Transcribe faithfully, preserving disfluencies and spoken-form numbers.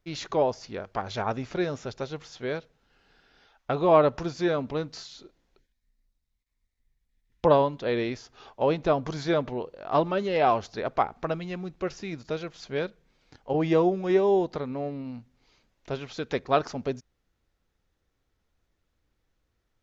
e Escócia, pá, já há diferenças, estás a perceber? Agora, por exemplo, entre... Pronto, era isso. Ou então, por exemplo, Alemanha e Áustria, pá, para mim é muito parecido, estás a perceber? Ou ia um ou ia outra, não... Estás a perceber? É claro que são países